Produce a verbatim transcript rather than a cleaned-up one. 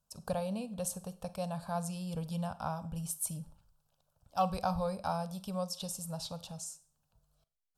z Ukrajiny, kde se teď také nachází její rodina a blízcí. Albi, ahoj a díky moc, že jsi našla čas.